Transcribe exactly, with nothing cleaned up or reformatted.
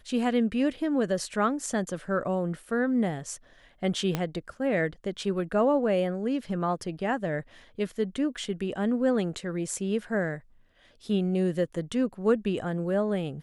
She had imbued him with a strong sense of her own firmness, and she had declared that she would go away and leave him altogether if the Duke should be unwilling to receive her. He knew that the Duke would be unwilling,